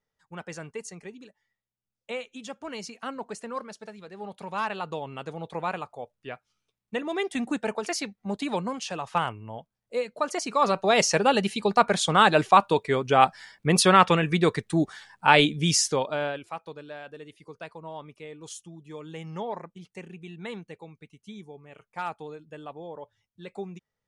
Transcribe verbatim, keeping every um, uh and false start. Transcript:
una pesantezza incredibile. E i giapponesi hanno questa enorme aspettativa, devono trovare la donna, devono trovare la coppia. Nel momento in cui per qualsiasi motivo non ce la fanno, e qualsiasi cosa può essere, dalle difficoltà personali al fatto che ho già menzionato nel video che tu hai visto, eh, il fatto del, delle difficoltà economiche, lo studio, l'enorme, il terribilmente competitivo mercato del, del lavoro, le condizioni